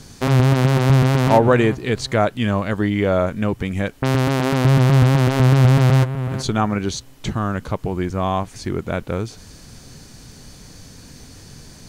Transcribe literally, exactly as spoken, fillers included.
Already it, it's got, you know, every uh, note being hit. And so now I'm going to just turn a couple of these off, see what that does.